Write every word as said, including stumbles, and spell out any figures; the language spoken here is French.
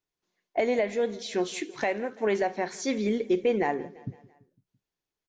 Elle est la juridiction suprême pour les affaires civiles et pénales.